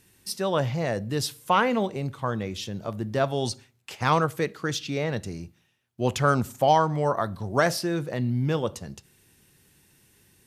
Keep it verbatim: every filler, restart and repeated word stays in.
Still ahead, this final incarnation of the devil's counterfeit Christianity will turn far more aggressive and militant